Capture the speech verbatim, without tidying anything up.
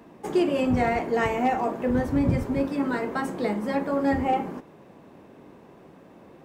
इसकी रेंज आया लाया है ऑप्टिमस में, जिसमें कि हमारे पास क्लेंजर टोनर है,